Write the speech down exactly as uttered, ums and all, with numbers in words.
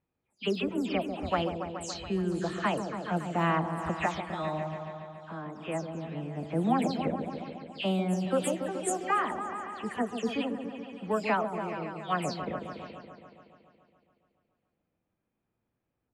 they didn't get quite to the height of that professional uh, jazz museum that they wanted to. And so it makes them feel sad because it didn't work out the way they wanted to.